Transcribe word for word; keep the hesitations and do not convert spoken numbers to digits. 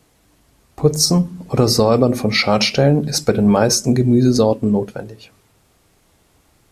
Putzen oder Säubern von Schadstellen ist bei den meisten Gemüsesorten notwendig.